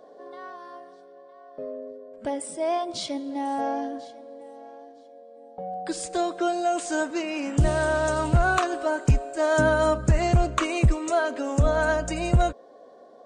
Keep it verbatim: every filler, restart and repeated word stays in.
Pasensya na. Gusto ko lang sabihin na mahal pa kita, pero di ko magawa, di mag